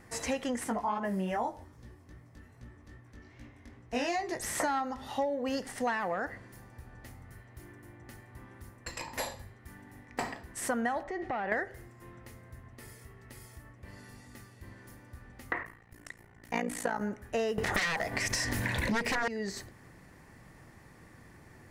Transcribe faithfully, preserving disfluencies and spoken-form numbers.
Taking some almond meal and some whole wheat flour, some melted butter, and some egg product. You can use